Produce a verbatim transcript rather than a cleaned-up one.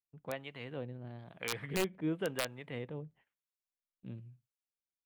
Quen như thế rồi nên là, ừ, cứ cứ dần dần như thế thôi. Ừm.